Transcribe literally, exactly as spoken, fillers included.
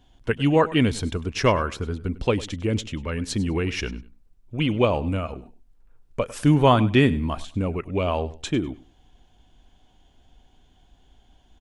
That you are innocent of the charge that has been placed against you by insinuation, we well know. But Thuvan Din must know it well, too.